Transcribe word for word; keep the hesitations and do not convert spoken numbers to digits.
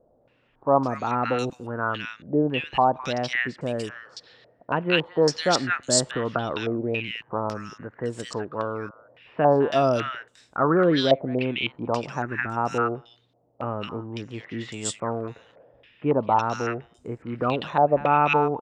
from my Bible when I'm doing this podcast, because I just, there's something special about reading from the physical word. So, uh, I really recommend, if you don't have a Bible, um, and you're just using your phone, get a Bible. If you don't have a Bible,